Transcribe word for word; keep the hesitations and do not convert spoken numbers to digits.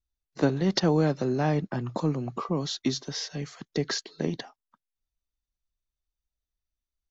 The letter where the line and column cross is the ciphertext letter.